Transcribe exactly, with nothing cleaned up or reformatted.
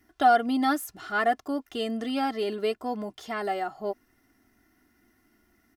Terminus भारतको केन्द्रीय रेलवेको मुख्यालय हो।